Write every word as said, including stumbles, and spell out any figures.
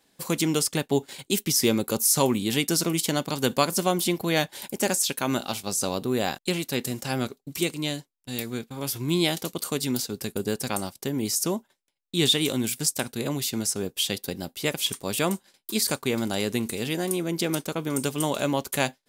Wchodzimy do sklepu i wpisujemy kod Souli. Jeżeli to zrobiliście, naprawdę bardzo wam dziękuję. I teraz czekamy, aż was załaduje. Jeżeli tutaj ten timer ubiegnie, jakby po prostu minie, to podchodzimy sobie do tego Deatruna w tym miejscu. I jeżeli on już wystartuje, musimy sobie przejść tutaj na pierwszy poziom i wskakujemy na jedynkę. Jeżeli na niej będziemy, to robimy dowolną emotkę.